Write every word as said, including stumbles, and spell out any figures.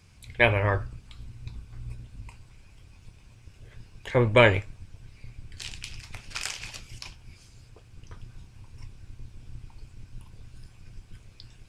Not that hard. Chubby Bunny.